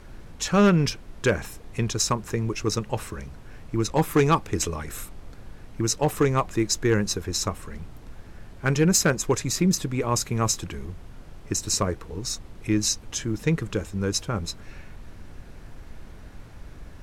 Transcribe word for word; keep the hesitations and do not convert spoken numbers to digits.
turned death into something which was an offering. He was offering up his life. He was offering up the experience of his suffering. And in a sense, what he seems to be asking us to do, his disciples, is to think of death in those terms.